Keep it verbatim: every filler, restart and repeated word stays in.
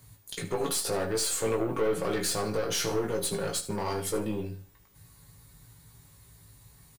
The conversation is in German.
Geburtstages von Rudolf Alexander Schröder zum ersten Mal verliehen.